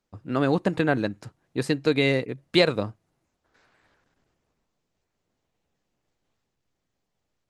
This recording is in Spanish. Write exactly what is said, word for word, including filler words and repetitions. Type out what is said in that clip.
No me gusta entrenar lento. Yo siento que pierdo.